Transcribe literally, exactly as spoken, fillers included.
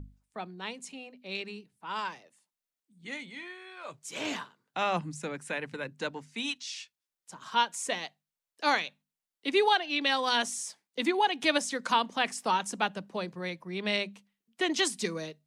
from nineteen eighty-five. Yeah, yeah. Damn. Oh, I'm so excited for that double feature. It's a hot set. All right. If you want to email us, if you want to give us your complex thoughts about the Point Break remake, then just do it.